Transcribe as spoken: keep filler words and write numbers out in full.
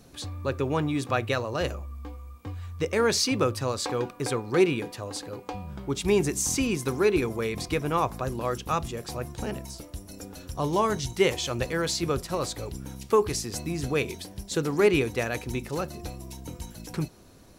like the one used by Galileo. The Arecibo telescope is a radio telescope, which means it sees the radio waves given off by large objects like planets. A large dish on the Arecibo telescope focuses these waves so the radio data can be collected.